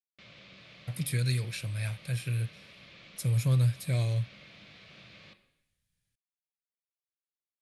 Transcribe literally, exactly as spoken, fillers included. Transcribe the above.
不觉得有什么呀，但是怎么说呢，叫